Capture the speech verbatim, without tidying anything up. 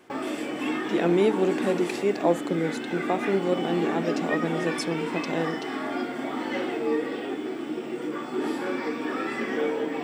Die Armee wurde per Dekret aufgelöst und Waffen wurden an die Arbeiterorganisationen verteilt.